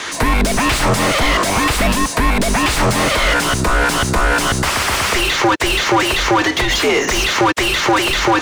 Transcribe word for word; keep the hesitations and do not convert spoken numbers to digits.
Beat for beat for beat for the douches. Beat for beat for beat for